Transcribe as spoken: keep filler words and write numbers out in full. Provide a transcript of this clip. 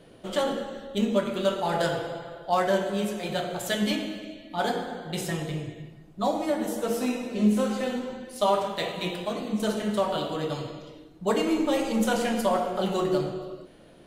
in particular order. Order is either ascending or descending. Now we are discussing insertion sort technique or insertion sort algorithm. What do you mean by insertion sort algorithm?